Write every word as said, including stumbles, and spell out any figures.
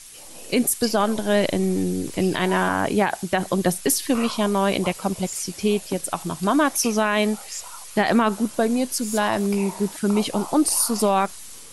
insbesondere in, in einer, ja, das, und das ist für mich ja neu, in der Komplexität jetzt auch noch Mama zu sein, da immer gut bei mir zu bleiben, gut für mich und uns zu sorgen.